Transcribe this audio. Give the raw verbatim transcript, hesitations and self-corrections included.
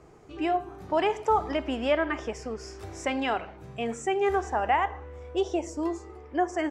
Por esto le pidieron a Jesús: Señor, enséñanos a orar, y Jesús los enseñó.